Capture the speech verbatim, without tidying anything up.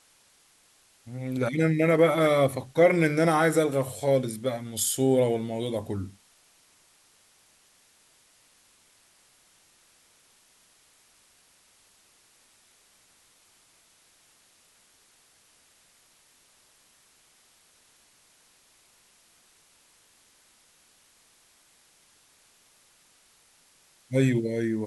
مم، لان ان انا بقى فكرني ان انا عايز الغي خالص بقى من الصورة والموضوع ده كله. ايوه ايوه.